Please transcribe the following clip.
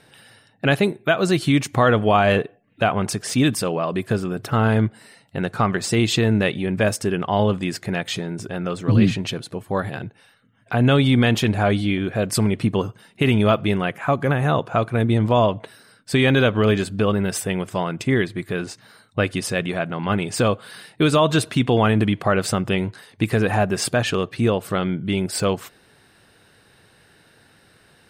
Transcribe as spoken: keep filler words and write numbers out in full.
And I think that was a huge part of why that one succeeded so well, because of the time and the conversation that you invested in all of these connections and those relationships mm-hmm. beforehand. I know you mentioned how you had so many people hitting you up being like, how can I help? How can I be involved? So you ended up really just building this thing with volunteers because, like you said, you had no money. So it was all just people wanting to be part of something because it had this special appeal from being so...